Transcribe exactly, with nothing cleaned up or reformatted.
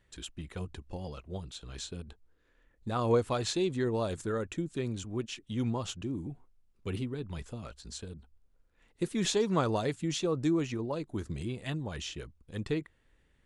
to speak out to Paul at once, and I said, "Now, if I save your life, there are two things which you must do." But he read my thoughts and said, "If you save my life, you shall do as you like with me and my ship, and take